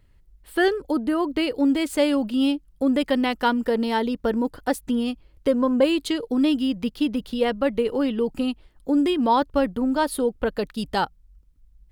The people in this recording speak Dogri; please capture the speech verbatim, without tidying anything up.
फिल्म उद्योग दे उं'दे सैहयोगियें, उं'दे कन्नै कम्म करने आह्‌ली प्रमुख हस्तियें ते मुंबई च उ'नें गी दिक्खी दिक्खियै बड्डे होए लोकें उं'दी मौत पर डूंह्गा सोग प्रकट कीता।